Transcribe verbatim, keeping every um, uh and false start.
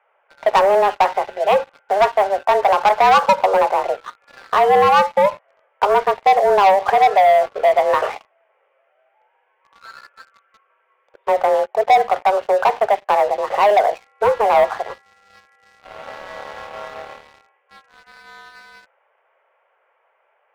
que también nos va a servir, ¿eh? Nos va a servir tanto la parte de abajo como la de arriba. Ahí en la base vamos a hacer un agujero de, de drenaje. Ahí con el cúter cortamos un cacho que es para el drenaje, ahí lo veis, ¿no? El agujero.